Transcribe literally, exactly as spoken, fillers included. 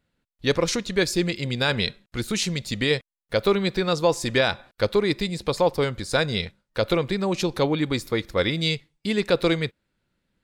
Я прошу тебя всеми именами, присущими тебе, которыми ты назвал себя, которые ты не спасал в твоем Писании, которым ты научил кого-либо из твоих творений или которыми